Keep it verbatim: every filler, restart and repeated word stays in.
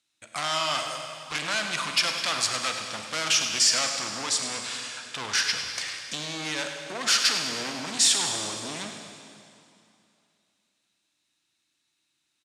А принаймні хоча б так згадати там першу, десяту, восьму тощо. І ось чому ми сьогодні